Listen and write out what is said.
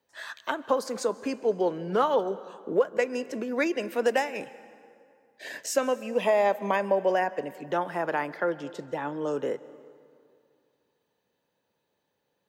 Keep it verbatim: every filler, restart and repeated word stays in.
I'm posting so people will know what they need to be reading for the day. Some of you have my mobile app, and if you don't have it, I encourage you to download it.